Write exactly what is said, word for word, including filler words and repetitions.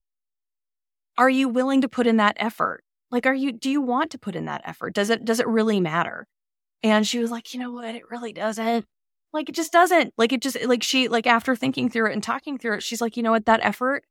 Are you willing to put in that effort? Like, are you, do you want to put in that effort? Does it, does it really matter? And she was like, you know what? It really doesn't. Like, it just doesn't. Like, it just, like, she, like, after thinking through it and talking through it, she's like, you know what? That effort,